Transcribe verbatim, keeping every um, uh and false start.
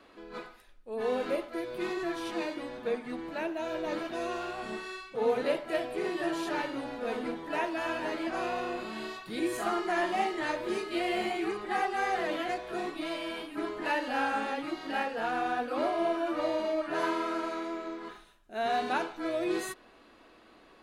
Oh, elle était une chaloupe, youpla la la lira. Oh, elle était une chaloupe, youpla la la lira. Qui s'en allait naviguer, youpla la la coguer, youpla la, youpla la, lo lo la. Un matelot